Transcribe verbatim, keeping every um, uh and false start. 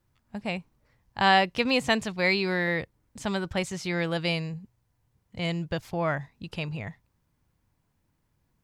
Okay. Uh, give me a sense of where you were, some of the places you were living in before you came here.